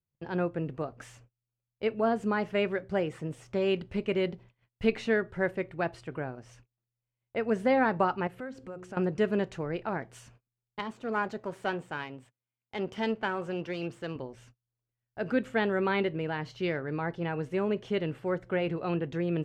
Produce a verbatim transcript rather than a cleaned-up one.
unopened books. It was my favorite place in staid, picketed, picture-perfect Webster Groves. It was there I bought my first books on the divinatory arts, astrological sun signs, and ten thousand dream symbols. A good friend reminded me last year, remarking I was the only kid in fourth grade who owned a dream